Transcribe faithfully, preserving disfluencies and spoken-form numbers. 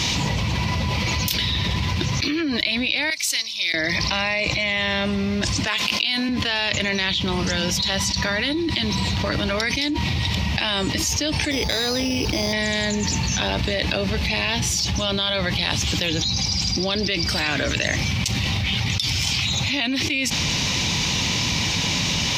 Amy Erickson here. I am back in the International Rose Test Garden in Portland, Oregon. Um, it's still pretty early and a bit overcast. Well, not overcast, but there's a, one big cloud over there. And these